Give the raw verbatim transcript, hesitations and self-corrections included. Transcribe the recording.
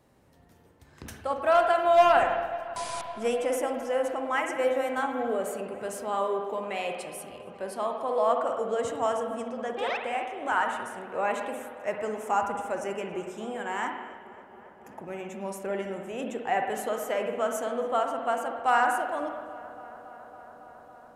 Tô pronta, amor! Gente, esse é um dos erros que eu mais vejo aí na rua, assim, que o pessoal comete, assim. O pessoal coloca o blush rosa vindo daqui até aqui embaixo, assim. Eu acho que é pelo fato de fazer aquele biquinho, né? Como a gente mostrou ali no vídeo. Aí a pessoa segue passando, passa, passa, passa, quando